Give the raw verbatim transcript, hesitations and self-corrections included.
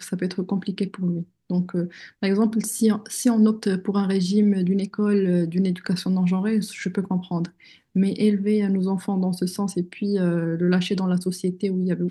ça peut être compliqué pour lui. Donc, euh, par exemple, si, on- si on opte pour un régime d'une école, euh, d'une éducation non genrée, je peux comprendre. Mais élever euh, nos enfants dans ce sens et puis euh, le lâcher dans la société où il y a